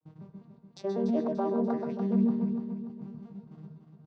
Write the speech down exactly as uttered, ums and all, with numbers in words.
человек-паук.